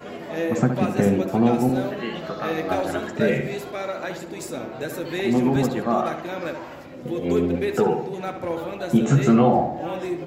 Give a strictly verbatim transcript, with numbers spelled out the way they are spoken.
さっき言ったようにこのご文字とかなんじゃなくて、このご文字はえーといつつの